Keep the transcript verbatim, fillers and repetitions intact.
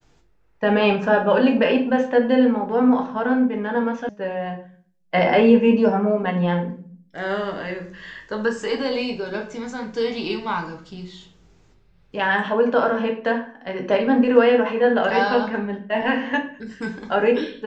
تمام. فبقولك بقيت بستبدل الموضوع مؤخرا بان انا مثلا آه، آه، اي فيديو عموما يعني. اه ايوه. طب بس ايه ده، ليه جربتي مثلا تقري ايه وما عجبكيش؟ يعني حاولت اقرا هيبتا، آه، تقريبا دي الروايه الوحيده اللي قريتها اه. وكملتها. قريت